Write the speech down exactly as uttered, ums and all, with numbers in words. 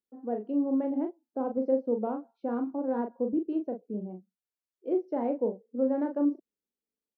Working women हैं तो आप इसे सुबह, शाम और रात को भी पी सकती हैं। इस चाय को रोज़ाना कम